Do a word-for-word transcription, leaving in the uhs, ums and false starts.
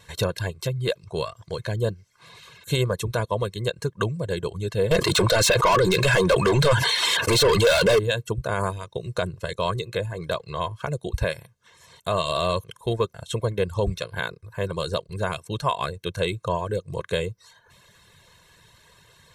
trở thành trách nhiệm của mỗi cá nhân. Khi mà chúng ta có một cái nhận thức đúng và đầy đủ như thế thì chúng ta sẽ có được những cái hành động đúng thôi. Ví dụ như ở đây chúng ta cũng cần phải có những cái hành động nó khá là cụ thể. Ở khu vực xung quanh đền Hùng chẳng hạn, hay là mở rộng ra ở Phú Thọ, tôi thấy có được một cái